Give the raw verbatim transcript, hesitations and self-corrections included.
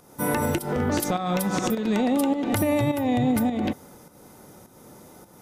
सांस लेते हैं